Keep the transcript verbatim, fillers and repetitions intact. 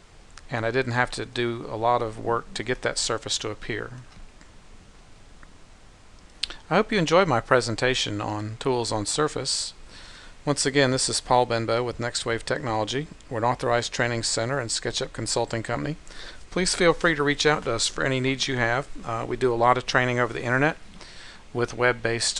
and I didn't have to do a lot of work to get that surface to appear. I hope you enjoyed my presentation on tools on Surface. Once again, this is Paul Benbow with NextWave Technology. We're an authorized training center and SketchUp consulting company. Please feel free to reach out to us for any needs you have. Uh, we do a lot of training over the internet with web-based